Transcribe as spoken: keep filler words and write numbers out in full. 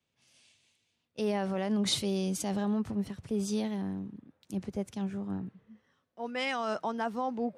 Et euh, voilà, donc je fais ça vraiment pour me faire plaisir euh, et peut-être qu'un jour... Euh... On met euh, en avant beaucoup